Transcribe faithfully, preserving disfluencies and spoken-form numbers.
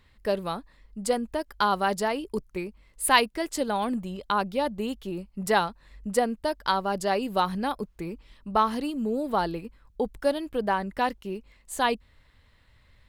ਕਰਵਾਂ, ਜਨਤਕ ਆਵਾਜਾਈ ਉੱਤੇ ਸਾਈਕਲ ਚੱਲਾਉਣ ਦੀ ਆਗਿਆ ਦੇ ਕੇ ਜਾਂ ਜਨਤਕ ਆਵਾਜਾਈ ਵਾਹਨਾਂ ਉੱਤੇ ਬਾਹਰੀ ਮੋਹ ਵਾਲੇ ਉਪਕਰਨ ਪ੍ਰਦਾਨ ਕਰਕੇ ਸਾਈਕਲ